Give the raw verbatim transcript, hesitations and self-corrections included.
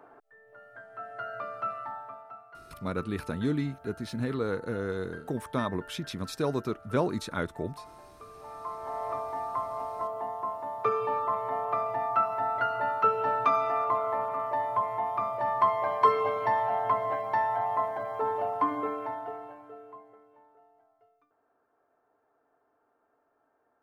Maar dat ligt aan jullie. Dat is een hele uh, comfortabele positie. Want stel dat er wel iets uitkomt.